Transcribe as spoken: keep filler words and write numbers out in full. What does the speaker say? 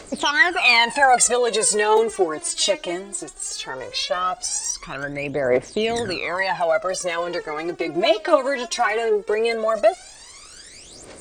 Five and Fair Oaks Village is known for its chickens, its charming shops, kind of a Mayberry feel. The area, however, is now undergoing a big makeover to try to bring in more business.